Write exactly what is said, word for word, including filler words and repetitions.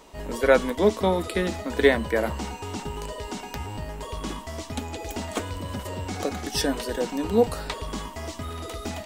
Зарядный блок окей, на три ампера. Подключаем зарядный блок.